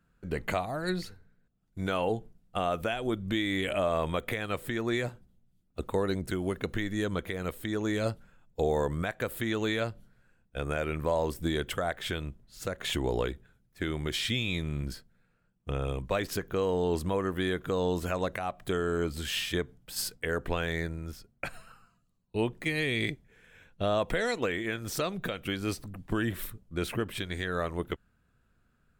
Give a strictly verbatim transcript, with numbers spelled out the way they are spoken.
The Cars? No. Uh, that would be uh, mechanophilia, according to Wikipedia, mechanophilia or mechaphilia, and that involves the attraction sexually to machines, uh, bicycles, motor vehicles, helicopters, ships, airplanes. Okay. Uh, apparently, in some countries, this brief description here on Wikipedia,